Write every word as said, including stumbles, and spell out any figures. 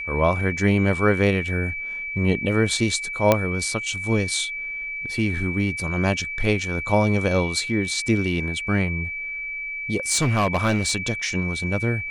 For while her dream ever evaded her, and yet never ceased to call her with such a voice, as he who reads on a magic page of the calling of elves hears stealily in his brain. Yet somehow behind the suggestion was another